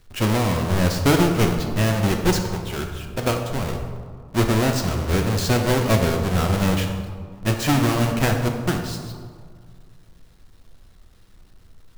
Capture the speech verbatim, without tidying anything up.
Geelong has thirty-eight and the Episcopal Church about twenty, with a less number in several other denominations, and two Roman Catholic priests.